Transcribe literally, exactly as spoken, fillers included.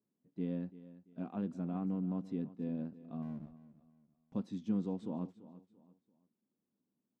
there. Uh, Alexander Arnold not yet there. Um, Curtis Jones also out